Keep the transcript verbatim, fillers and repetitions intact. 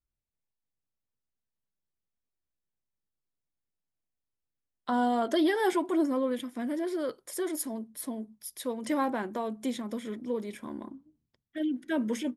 啊，但严格来说不能算落地窗，反正它就是它就是从从从天花板到地上都是落地窗嘛。但是但不是